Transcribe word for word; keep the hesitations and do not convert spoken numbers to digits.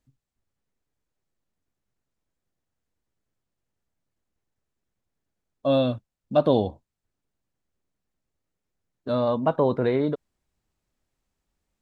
Ờ, Battle. Ờ, Battle từ đấy.